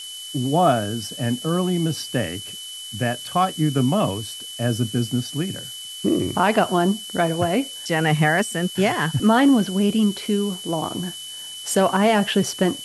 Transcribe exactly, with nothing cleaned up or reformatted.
was an early mistake that taught you the most as a business leader? Hmm. I got one right away. Jenna Harrison. Yeah. Mine was waiting too long. So I actually spent